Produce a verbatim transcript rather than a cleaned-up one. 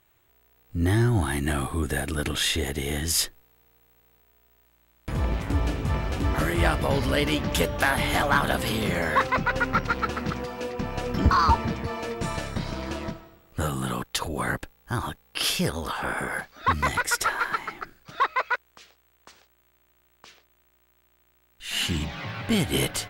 Now I know who that little shit is. Hurry up, old lady. Get the hell out of here. Oh. The little twerp. I'll kill her next time. She bit it.